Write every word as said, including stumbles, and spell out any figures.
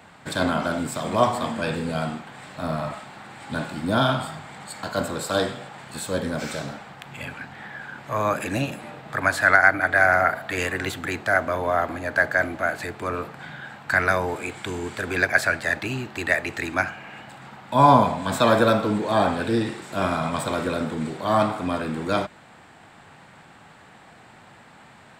rencana, dan insya Allah sampai dengan uh, nantinya akan selesai sesuai dengan rencana. Ya, oh ini permasalahan ada dirilis berita bahwa menyatakan Pak Saiful kalau itu terbilang asal jadi tidak diterima. Oh, masalah jalan tumbuhan. Jadi uh, masalah jalan tumbuhan kemarin juga